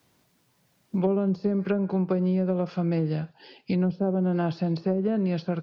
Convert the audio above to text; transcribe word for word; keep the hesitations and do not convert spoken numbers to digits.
Volen sempre en companyia de la femella, i no saben anar sense ella ni a cercar.